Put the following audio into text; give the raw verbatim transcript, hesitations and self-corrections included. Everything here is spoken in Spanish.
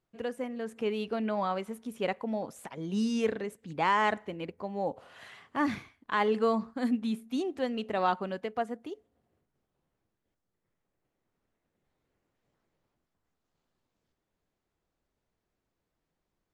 Otros en los que digo, no, a veces quisiera como salir, respirar, tener como ah, algo distinto en mi trabajo. ¿No te pasa a ti?